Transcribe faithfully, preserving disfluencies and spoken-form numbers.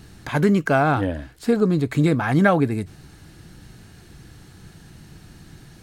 받으니까 예. 세금이 이제 굉장히 많이 나오게 되겠죠.